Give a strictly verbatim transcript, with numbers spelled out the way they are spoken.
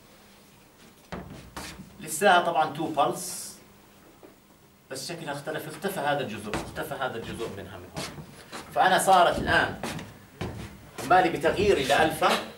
لساها طبعا تو بلس بس شكلها اختلف، اختفى هذا الجزء، اختفى هذا الجزء منها من هون. فأنا صارت الآن مالي بتغييري لألفا